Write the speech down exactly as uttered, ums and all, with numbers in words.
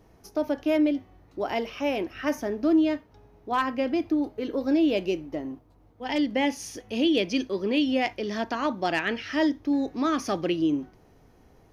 مصطفى كامل وألحان حسن دنيا، وعجبته الأغنية جدا، وقال بس هي دي الأغنية اللي هتعبر عن حالته مع صابرين.